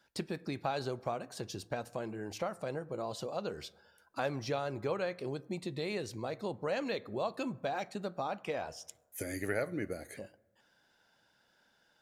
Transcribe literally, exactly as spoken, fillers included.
typically Paizo products such as Pathfinder and Starfinder, but also others. I'm John Godek, and with me today is Michael Bramnick. Welcome back to the podcast. Thank you for having me back. Yeah.